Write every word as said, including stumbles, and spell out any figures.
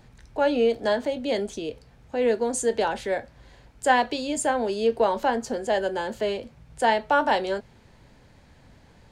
关于南非变体，辉瑞公司表示，在 B 一三五一 广泛存在的南非，在八百名